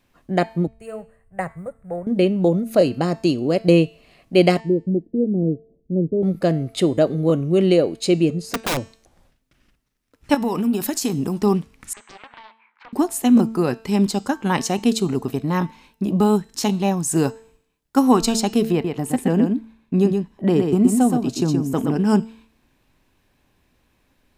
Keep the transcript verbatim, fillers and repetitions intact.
đặt mục tiêu đạt mức bốn đến bốn phẩy ba tỷ đô la. Để đạt được mục tiêu này, ngành tôm cần chủ động nguồn nguyên liệu chế biến xuất khẩu. Theo Bộ Nông nghiệp Phát triển Nông thôn, Trung Quốc sẽ mở cửa thêm cho các loại trái cây chủ lực của Việt Nam như bơ, chanh leo, dừa. Cơ hội cho trái cây Việt là rất lớn, nhưng để tiến sâu vào thị trường rộng lớn hơn,